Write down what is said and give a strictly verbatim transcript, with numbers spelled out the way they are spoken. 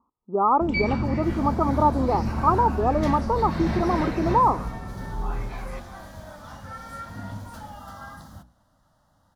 யாரும் எனக்கு உதவிக்கு மட்டும் வந்துடாதீங்க. ஆனா வேலையை மட்டும் நான் சீக்கிரமா முடிக்கணுமோ?